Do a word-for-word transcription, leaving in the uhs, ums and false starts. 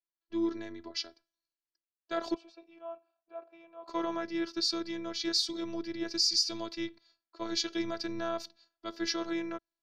دور نمی باشد. در خصوص ایران در پی ناکارآمدی اقتصادی ناشی از سوء مدیریت سیستماتیک، کاهش قیمت نفت و فشارهای